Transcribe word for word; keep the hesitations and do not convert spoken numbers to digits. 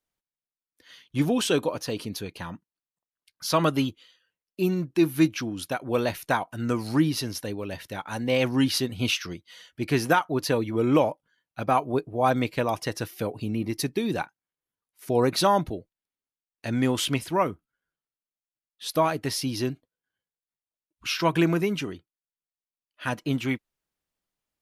You've also got to take into account some of the individuals that were left out and the reasons they were left out and their recent history, because that will tell you a lot about wh- why Mikel Arteta felt he needed to do that. For example, Emile Smith-Rowe started the season struggling with injury, had injury